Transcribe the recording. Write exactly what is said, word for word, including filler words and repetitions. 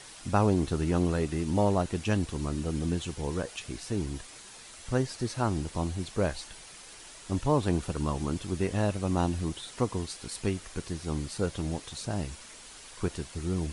bowing to the young lady more like a gentleman than the miserable wretch he seemed, placed his hand upon his breast, and pausing for a moment with the air of a man who struggles to speak but is uncertain what to say, quitted the room.